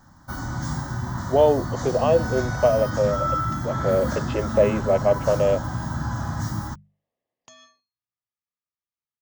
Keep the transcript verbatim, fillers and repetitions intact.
Well, because I'm in quite like a, a like a, a gym phase, like I'm trying to